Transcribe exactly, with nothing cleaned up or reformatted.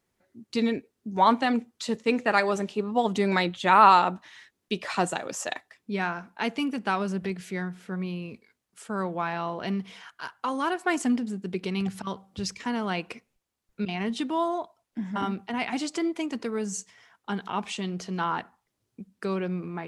didn't want them to think that I wasn't capable of doing my job because I was sick. Yeah. I think that that was a big fear for me for a while. And a lot of my symptoms at the beginning felt just kind of like manageable. Mm-hmm. Um, and I, I just didn't think that there was an option to not go to my